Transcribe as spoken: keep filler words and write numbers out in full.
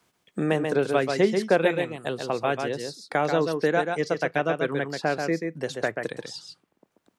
Mentre els vaixells carreguen els salvatges, Casa Austera és atacada per un exèrcit d'espectres.